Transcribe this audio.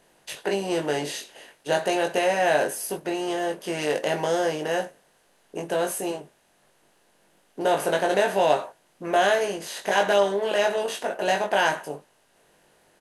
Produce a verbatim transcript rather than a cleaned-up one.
primas, já tenho até sobrinha que é mãe, né? Então, assim, não, você é na casa da minha avó. Mas cada um leva, os, pra- leva prato.